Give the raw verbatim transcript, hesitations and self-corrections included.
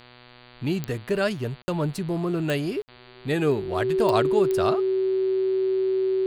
నీ దగ్గర ఎంత మంచి బొమ్మలున్నాయి. నేను వాటితో ఆడుకోవచ్చా?